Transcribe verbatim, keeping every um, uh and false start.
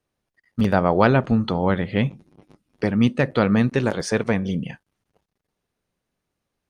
Mi Dabbawala punto org permite actualmente la reserva en línea.